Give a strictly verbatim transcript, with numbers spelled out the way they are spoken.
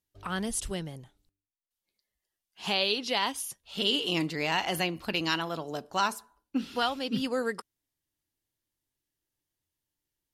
Honest Women. Hey, Jess. Hey, Andrea, as I'm putting on a little lip gloss. Well, maybe you were reg-